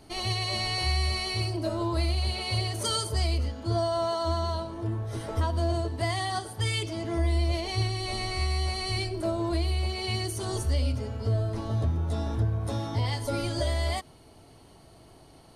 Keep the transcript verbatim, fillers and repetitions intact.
The whistles they did blow, how the bells they did ring. The whistles they did blow.